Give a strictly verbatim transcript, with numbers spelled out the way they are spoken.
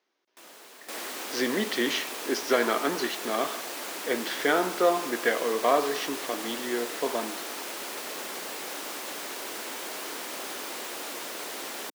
Semitisch ist seiner Ansicht nach entfernter mit der eurasischen Familie verwandt.